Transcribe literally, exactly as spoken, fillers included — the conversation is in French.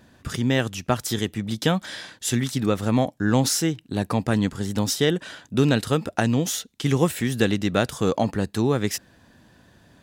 Primaire du Parti républicain, celui qui doit vraiment lancer la campagne présidentielle, Donald Trump annonce qu'il refuse d'aller débattre en plateau avec